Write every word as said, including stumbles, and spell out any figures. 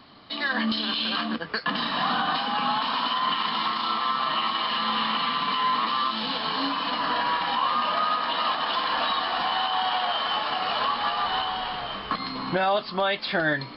Now it's my turn.